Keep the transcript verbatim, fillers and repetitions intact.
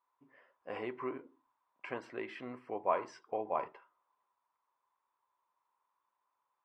a Hebrew translation for wise or white.